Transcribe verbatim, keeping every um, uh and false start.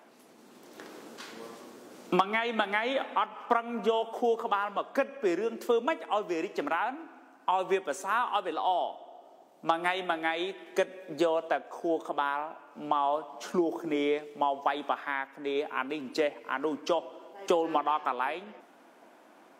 mà ngày mà ngày ọt prăng vô khu khá bàn mà kết về rương thơ mách oi về đi chầm rán oi về bà xá oi về lọ mà ngày mà ngày kết vô ta khu khá bàn màu chluộc nè màu vay bà hạc nè anh đi chê anh đu chô chô mà đó cả lấy